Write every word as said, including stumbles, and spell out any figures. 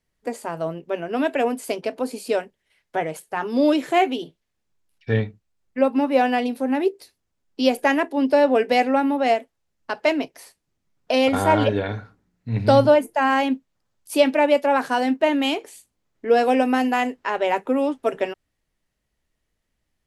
a dónde, bueno, no me preguntes en qué posición, pero está muy heavy. Sí. Lo movieron al Infonavit y están a punto de volverlo a mover a Pemex. Él ah, salió, ya. Uh-huh. Todo está en, siempre había trabajado en Pemex, luego lo mandan a Veracruz porque no